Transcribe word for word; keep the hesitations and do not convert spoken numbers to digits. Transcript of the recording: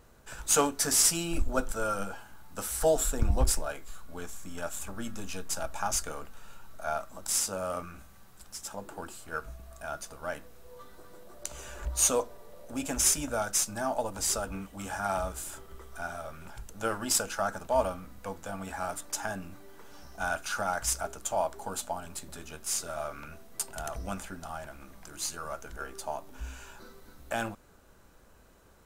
So to see what the the full thing looks like with the uh, three-digit uh, passcode, uh, let's um, let's teleport here uh, to the right. So we can see that now all of a sudden we have um, the reset track at the bottom, but then we have ten uh, tracks at the top corresponding to digits um, uh, one through nine, and there's zero at the very top. And